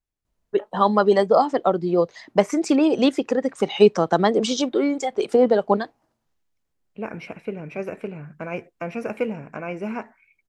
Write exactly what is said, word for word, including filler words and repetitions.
هم بيلزقوها في الارضيات. بس انت ليه ليه فكرتك في الحيطه؟ طب ما انت مش انت بتقولي ان انت هتقفلي البلكونه؟ لا مش هقفلها، مش عايزه اقفلها، انا عايز... انا مش عايزه اقفلها، انا عايزاها